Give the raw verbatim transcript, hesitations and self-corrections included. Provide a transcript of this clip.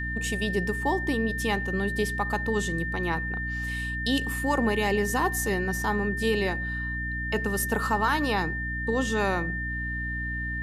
в виде дефолта эмитента, но здесь пока тоже непонятно. И форма реализации на самом деле этого страхования тоже